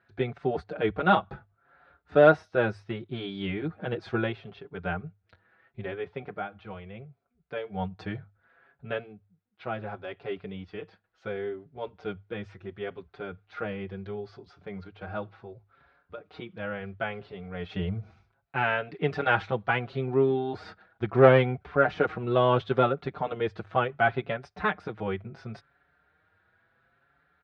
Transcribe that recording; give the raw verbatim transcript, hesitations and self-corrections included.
being forced to open up. First, there's the E U and its relationship with them. You know, they think about joining, don't want to, and then try to have their cake and eat it. So want to basically be able to trade and do all sorts of things which are helpful, but keep their own banking regime. And international banking rules, the growing pressure from large developed economies to fight back against tax avoidance. And